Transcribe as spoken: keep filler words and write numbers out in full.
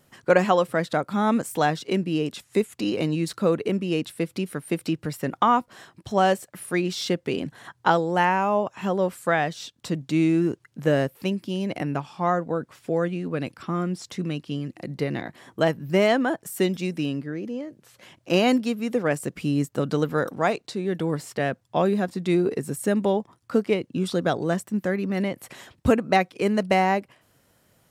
Go to HelloFresh.com slash MBH50 and use code M B H fifty for fifty percent off plus free shipping. Allow HelloFresh to do the thinking and the hard work for you when it comes to making dinner. Let them send you the ingredients and give you the recipes. They'll deliver it right to your doorstep. All you have to do is assemble, cook it, usually about less than thirty minutes, put it back in the bag,